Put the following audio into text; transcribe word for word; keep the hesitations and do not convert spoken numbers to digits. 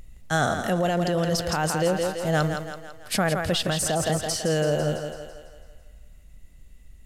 Um, and what I'm doing is positive, and I'm trying to push myself into